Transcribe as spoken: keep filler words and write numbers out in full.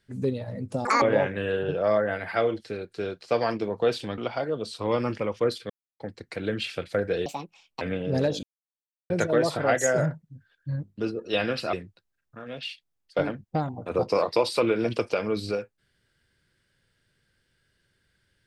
الدنيا يعني انت اه يعني اه يعني حاول ت... ت... طبعا تبقى كويس في مجال كل حاجة، بس هو انا انت لو كويس في مجالك وما بتتكلمش فالفايدة ايه؟ يعني بلاش انت زي كويس في الاخرس. حاجة بز... يعني مش عارفين. آه ماشي فاهم. فاهمك. هت- هتوصل للي انت بتعمله ازاي؟